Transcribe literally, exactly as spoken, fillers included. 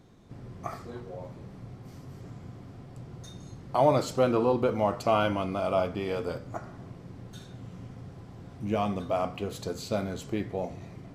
Sleepwalking. I want to spend a little bit more time on that idea that John the Baptist had sent his people